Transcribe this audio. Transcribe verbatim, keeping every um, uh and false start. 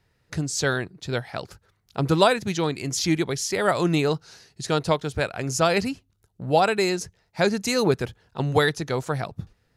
concern to their health. I'm delighted to be joined in studio by Sarah O'Neill, who's going to talk to us about anxiety, what it is, how to deal with it, and where to go for help.